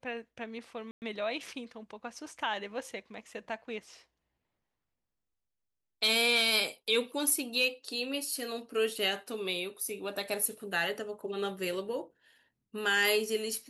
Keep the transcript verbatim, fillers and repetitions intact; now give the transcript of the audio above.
pra, pra mim for melhor, enfim, tô um pouco assustada. E você, como é que você tá com isso? É, eu consegui aqui mexer num projeto meu, consegui botar que era secundária, tava como unavailable, mas eles